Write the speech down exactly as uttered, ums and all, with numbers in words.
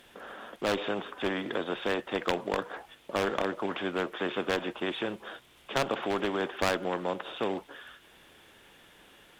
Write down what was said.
licensed to, as I say, take up work or, or go to their place of education, can't afford to wait five more months. So